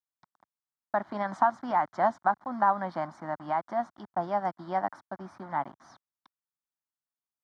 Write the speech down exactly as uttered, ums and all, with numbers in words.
Per finançar els viatges, va fundar una agència de viatges i feia de guia d'expedicionaris.